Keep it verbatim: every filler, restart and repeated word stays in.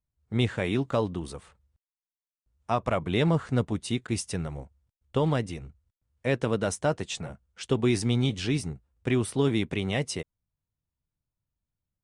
Михаил Колдузов. О проблемах на пути к истинному. Том один. Этого достаточно, чтобы изменить жизнь, при условии принятия